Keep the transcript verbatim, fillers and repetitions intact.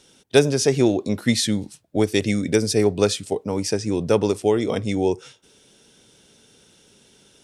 It doesn't just say he will increase you with it. He doesn't say he'll bless you for it. No, he says he will double it for you and he will